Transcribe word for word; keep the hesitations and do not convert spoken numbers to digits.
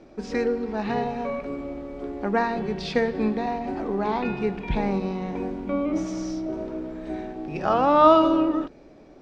Silver hair, a ragged shirt and a ragged pants. The old